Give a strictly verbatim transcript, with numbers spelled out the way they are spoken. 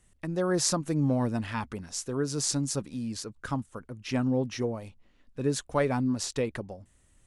And there is something more than happiness. There is a sense of ease, of comfort, of general joy that is quite unmistakable.